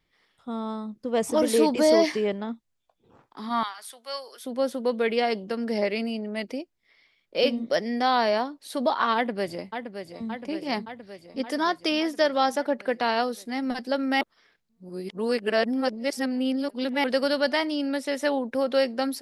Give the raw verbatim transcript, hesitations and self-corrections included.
हाँ, तो वैसे भी और लेट ही सुबह, सोती है ना। हाँ सुबह सुबह सुबह बढ़िया एकदम गहरी नींद में थी। एक हम्म। बंदा आया सुबह आठ बजे, हम्म। ठीक है। इतना तेज दरवाजा खटखटाया उसने, मतलब मैं हुई रू एक रन मतलब से नींद में, देखो तो पता है नींद में से ऐसे उठो तो एकदम